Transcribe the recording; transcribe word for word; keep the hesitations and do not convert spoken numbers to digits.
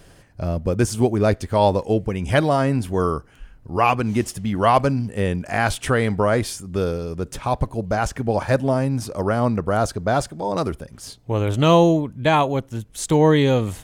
Uh, but this is what we like to call the opening headlines, where Robin gets to be Robin and ask Trey and Bryce the, the topical basketball headlines around Nebraska basketball and other things. Well, there's no doubt what the story of